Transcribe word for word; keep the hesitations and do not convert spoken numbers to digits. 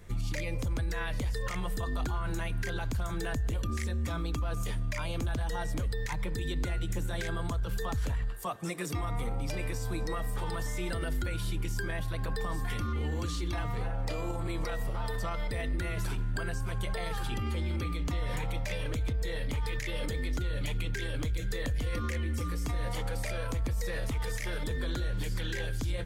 She into Minaj, I'ma fuck her all night till I come nothing. Sip got me buzzing, I am not a husband. I could be your daddy cause I am a motherfucker. Fuck niggas mugging, these niggas sweet muff. Put my seed on her face, she get smashed like a pumpkin. Ooh, she love it, do me rougher. Talk that nasty, when I smack your ass cheek. Can you make a dip, make a dip, make a dip, make a dip, make a dip, make a dip, make a dip. Yeah baby, take a sip, take a sip, take a sip, take a sip. Lick a lip, lick a lips, yeah.